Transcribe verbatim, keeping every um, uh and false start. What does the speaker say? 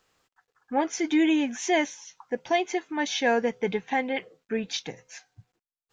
Once a duty exists, the plaintiff must show that the defendant breached it.